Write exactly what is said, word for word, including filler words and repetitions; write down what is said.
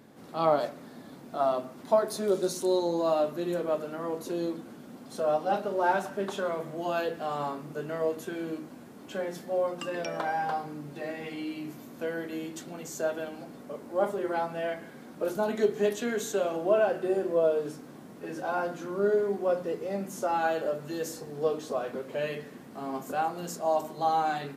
Alright, uh, part two of this little uh, video about the neural tube. So I left the last picture of what um, the neural tube transforms in around day thirty, twenty-seven, roughly around there. But it's not a good picture, so what I did was is I drew what the inside of this looks like, okay? Um, I found this offline